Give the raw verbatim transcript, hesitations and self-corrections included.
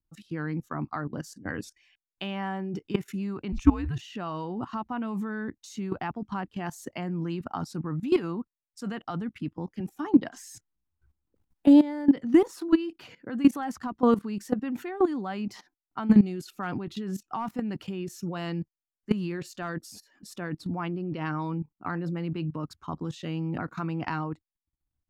hearing from our listeners. And if you enjoy the show, hop on over to Apple Podcasts and leave us a review so that other people can find us. And this week, or these last couple of weeks, have been fairly light on the news front, which is often the case when the year starts starts winding down, aren't as many big books publishing are coming out.